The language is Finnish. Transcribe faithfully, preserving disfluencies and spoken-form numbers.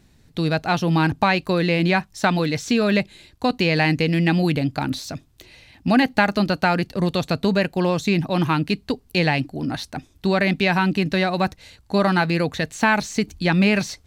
Tuivat asumaan paikoilleen ja samoille sijoille kotieläinten ynnä muiden kanssa. Monet tartuntataudit rutosta tuberkuloosiin on hankittu eläinkunnasta. Tuoreimpia hankintoja ovat koronavirukset SARSit ja MERS,